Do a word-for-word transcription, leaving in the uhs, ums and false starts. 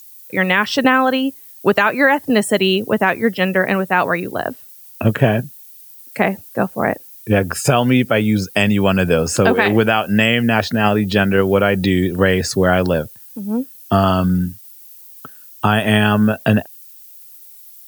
your nationality, without your ethnicity, without your gender, and without where you live. Okay. Okay, go for it. Yeah, tell me if I use any one of those. So okay. without name, nationality, gender, what I do, race, where I live. Mm-hmm. Um, I am an